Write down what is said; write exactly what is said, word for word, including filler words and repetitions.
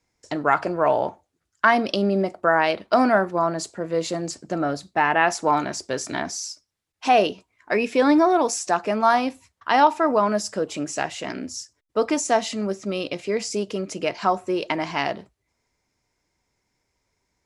and rock and roll. I'm Amy McBride, owner of Wellness Provisions, the most badass wellness business. Hey, are you feeling a little stuck in life? I offer wellness coaching sessions. Book a session with me if you're seeking to get healthy and ahead.